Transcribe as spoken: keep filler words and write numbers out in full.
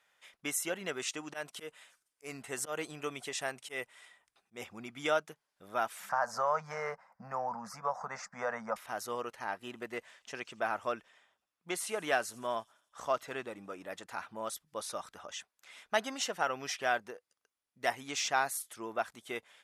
بسیاری نوشته بودند که انتظار این رو میکشند که مهمونی بیاد و فضای نوروزی با خودش بیاره یا فضا رو تغییر بده، چرا که به هر حال بسیاری از ما خاطره داریم با ایرج طهماسب، با ساخته هاش. مگه میشه فراموش کرد دهه شصت رو وقتی که